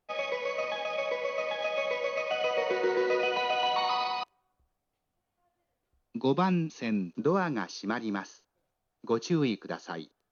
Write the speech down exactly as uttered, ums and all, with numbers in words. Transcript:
ごばん線、ドアが閉まります。ご注意ください。